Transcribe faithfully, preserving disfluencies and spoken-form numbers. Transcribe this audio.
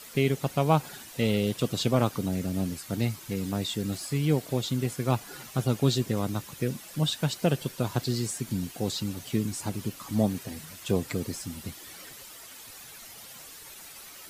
っている方は、えー、ちょっとしばらくの間なんですかね、えー、毎週の水曜更新ですが、朝ごじではなくて、もしかしたらちょっとはちじ過ぎに更新が急にされるかもみたいな状況ですので、